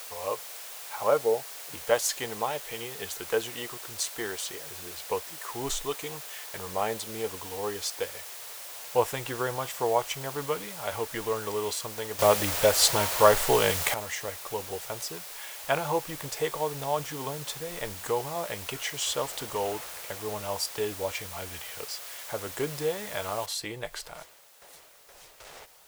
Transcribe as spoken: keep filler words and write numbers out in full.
of. However, the best skin in my opinion is the Desert Eagle Conspiracy, as it is both the coolest looking and reminds me of a glorious day. Well, thank you very much for watching, everybody. I hope you learned a little something about the best sniper rifle in Counter-Strike Global Offensive, and I hope you can take all the knowledge you learned today and go out and get yourself to gold like everyone else did watching my videos. Have a good day, and I'll see you next time.